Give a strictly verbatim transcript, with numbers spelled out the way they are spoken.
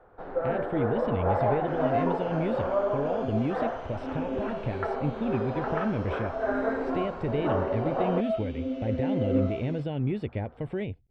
Ad-free listening is available on Amazon Music for all the music plus top podcasts included with your Prime membership. Stay up to date on everything newsworthy by downloading the Amazon Music app for free.